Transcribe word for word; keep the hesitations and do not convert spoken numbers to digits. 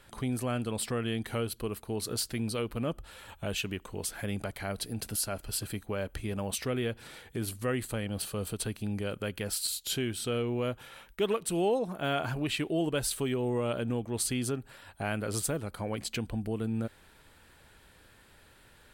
Queensland and Australian coast, but of course as things open up, uh, she'll be of course heading back out into the South Pacific, where P and O Australia is very famous for, for taking uh, their guests to. So uh, good luck to all. Uh, I wish you all the best for your uh, inaugural season, and as I said, I can't wait to jump on board and uh,